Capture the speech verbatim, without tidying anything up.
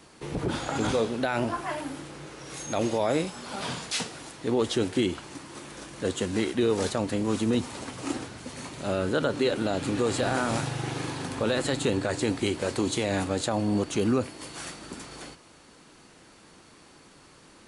Chúng tôi cũng đang đóng gói cái bộ trường kỷ để chuẩn bị đưa vào trong thành phố Hồ Chí Minh. À, rất là tiện là chúng tôi sẽ có lẽ sẽ chuyển cả trường kỷ cả tủ chè vào trong một chuyến luôn.